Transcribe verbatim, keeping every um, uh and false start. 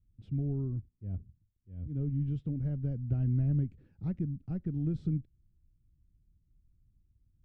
It's more, yeah, yeah. You know, you just don't have that dynamic. I could, I could listen